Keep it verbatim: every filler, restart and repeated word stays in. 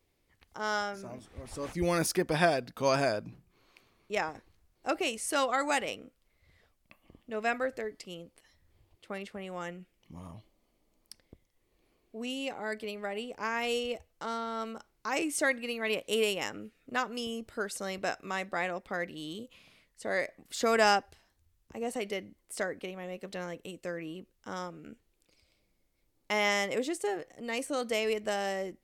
Um, Sounds, so if you want to skip ahead, go ahead. Yeah. Okay, so our wedding. November thirteenth, twenty twenty-one. Wow. We are getting ready. I um I started getting ready at eight a.m. Not me personally, but my bridal party start showed up. I guess I did start getting my makeup done at like eight thirty. Um, and it was just a nice little day. We had the